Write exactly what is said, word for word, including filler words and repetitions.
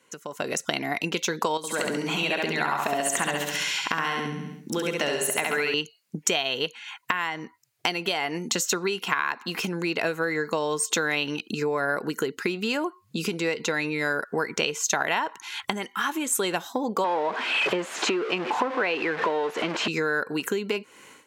the full focus planner and get your goals written, hang it up in your office, kind of um, look at those every day. Um, and again, just to recap, you can read over your goals during your weekly preview. You can do it during your workday startup. And then obviously the whole goal is to incorporate your goals into your weekly big